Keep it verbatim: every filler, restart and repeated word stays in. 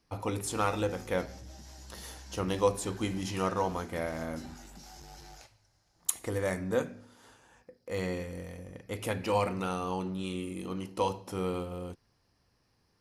a collezionarle perché c'è un negozio qui vicino a Roma che, che le vende e, e che aggiorna ogni, ogni tot. eh,